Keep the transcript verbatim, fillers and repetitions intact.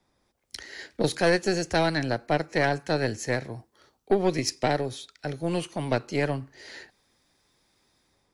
Los cadetes estaban en la parte alta del cerro. Hubo disparos, algunos combatieron.